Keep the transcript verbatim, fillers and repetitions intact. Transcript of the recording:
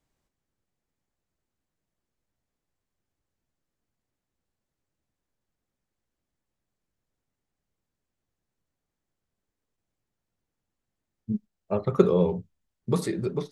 اعتقد اه. بص بص